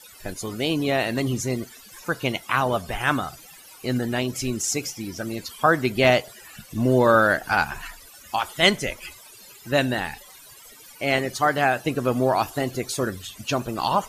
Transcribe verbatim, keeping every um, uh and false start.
Pennsylvania, and then he's in frickin' Alabama in the nineteen sixties. I mean, it's hard to get more uh, authentic than that. And it's hard to have, think of a more authentic sort of jumping off